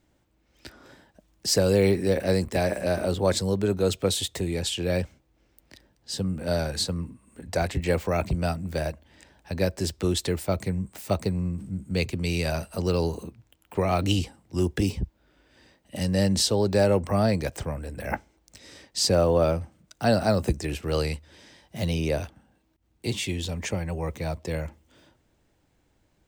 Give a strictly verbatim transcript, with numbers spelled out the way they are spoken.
So there, there I think that uh, I was watching a little bit of Ghostbusters two yesterday. Some uh, some Doctor Jeff Rocky Mountain Vet. I got this booster fucking fucking making me uh, a little groggy, loopy. And then Soledad O'Brien got thrown in there. So uh, I don't I don't think there's really any uh, issues I'm trying to work out there.